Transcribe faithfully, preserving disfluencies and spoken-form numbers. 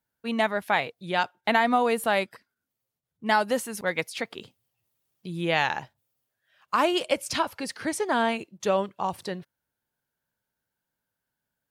We never fight. Yep. And I'm always like, now this is where it gets tricky. Yeah. I, it's tough because Chris and I don't often